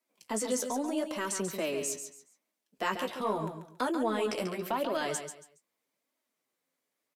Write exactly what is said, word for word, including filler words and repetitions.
as it is only a passing phase. Back at home, unwind and revitalize